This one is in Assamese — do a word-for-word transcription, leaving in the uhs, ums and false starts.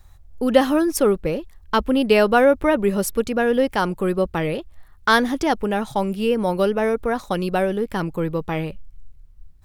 উদাহৰণস্বৰূপে, আপুনি দেওবাৰৰ পৰা বৃহস্পতিবাৰলৈ কাম কৰিব পাৰে আনহাতে আপোনাৰ সঙ্গীয়ে মঙলবাৰৰ পৰা শনিবাৰলৈ কাম কৰিব পাৰে।